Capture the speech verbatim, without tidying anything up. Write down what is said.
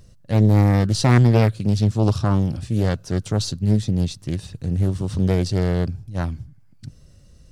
En uh, de samenwerking is in volle gang via het uh, Trusted News Initiative. En heel veel van deze ja,